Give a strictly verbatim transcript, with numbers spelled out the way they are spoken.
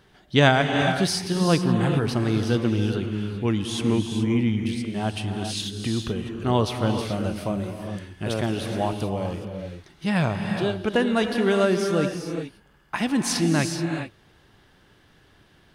Yeah, I, I just still like remember something he said to me. He was like, "What do you smoke weed? Or you just naturally this stupid?" And all his friends found that funny. And I just kind of just walked away. Yeah, but then like you realize like I haven't seen that.